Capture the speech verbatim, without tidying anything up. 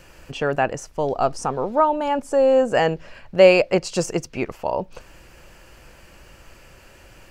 Sure, that is full of summer romances, and they it's just it's beautiful.